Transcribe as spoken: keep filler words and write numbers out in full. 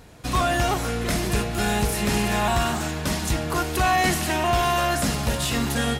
Voglio che interpreterà di quanto hai stato, cento